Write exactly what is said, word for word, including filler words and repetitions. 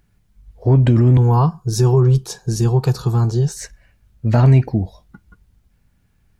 Route de l'Aunois, zéro huit, zéro quatre-vingt-dix Warnécourt